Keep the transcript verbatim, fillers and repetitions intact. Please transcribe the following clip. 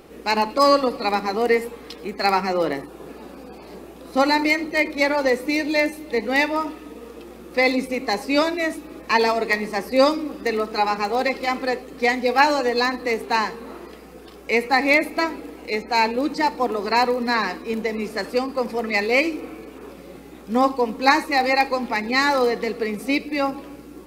para todos los trabajadores y trabajadoras. Solamente quiero decirles de nuevo felicitaciones a la organización de los trabajadores que han, que han llevado adelante esta, esta gesta, esta lucha por lograr una indemnización conforme a ley. Nos complace haber acompañado desde el principio